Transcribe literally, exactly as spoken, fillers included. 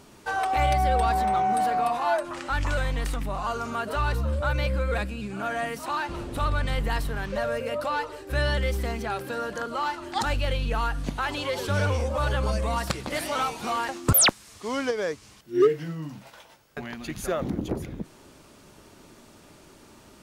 Haters are watching my moves, I go hard. I'm doing this one for all of my dogs. I make a record, you know that it's hard. twelve on the dash when I never get caught. Feel the distance, yeah, I feel it a lot. Might get a yacht, I need to show the whole world I'm a boss. This what I plot. Cool les mecs. Check ça un peu, check ça.